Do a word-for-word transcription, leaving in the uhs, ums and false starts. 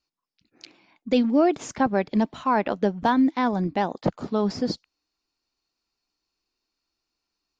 They were discovered in a part of the Van Allen belt closest